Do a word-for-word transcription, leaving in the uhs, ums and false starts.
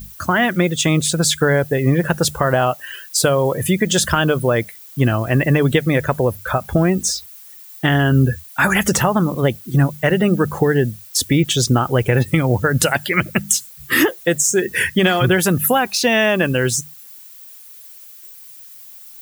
client made a change to the script. They need to cut this part out. So if you could just kind of like, you know, and, and they would give me a couple of cut points, and I would have to tell them, like, you know, editing recorded speech is not like editing a Word document. It's, you know, there's inflection and there's